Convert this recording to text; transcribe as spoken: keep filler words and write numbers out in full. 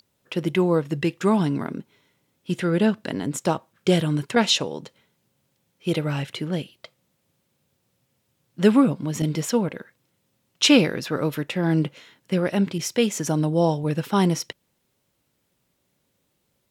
to the door of the big drawing room. He threw it open and stopped dead on the threshold. He had arrived too late. The room was in disorder. Chairs were overturned. There were empty spaces on the wall where the finest